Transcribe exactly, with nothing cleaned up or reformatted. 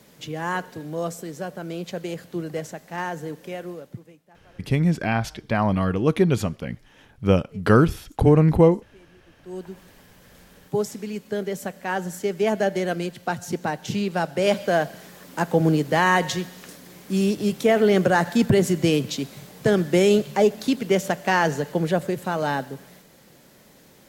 De ato mostra exatamente a abertura dessa casa. Eu quero aproveitar. The king has asked Dalinar to look into something, the girth, quote unquote. Todo, possibilitando essa casa ser verdadeiramente participativa, aberta à comunidade. E, e quero lembrar aqui, presidente, também a equipe dessa casa, como já foi falado,